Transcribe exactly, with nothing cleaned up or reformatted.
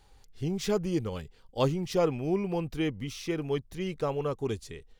হিংসা দিয়ে নয়, অহিংসার মূল মন্ত্রে বিশ্বের মৈত্রীই কামনা করেছে